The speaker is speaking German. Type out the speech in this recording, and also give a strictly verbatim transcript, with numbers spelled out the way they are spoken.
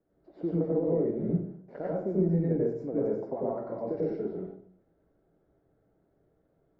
Zu vergeuden, kratzen Sie den letzten Rest Quark aus der Schüssel.